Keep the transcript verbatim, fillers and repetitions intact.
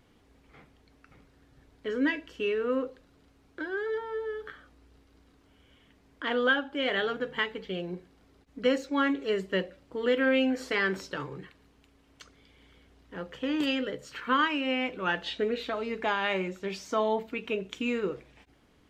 Isn't that cute? Uh, I loved it. I love the packaging. This one is the glittering sandstone. Okay, let's try it. Watch, let me show you guys. They're so freaking cute.